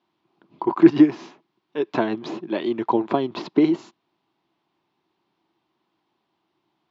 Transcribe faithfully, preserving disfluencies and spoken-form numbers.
cockroaches at times like in a confined space